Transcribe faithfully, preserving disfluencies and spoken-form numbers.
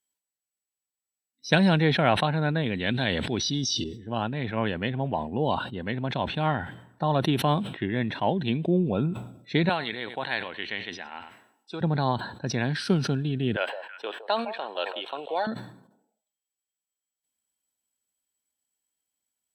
想想这事儿啊，发生在那个年代也不稀奇，是吧？那时候也没什么网络，也没什么照片儿，到了地方只认朝廷公文，谁知道你这个郭太守是真是假？就这么着，他竟然顺顺利利的就当上了地方官儿。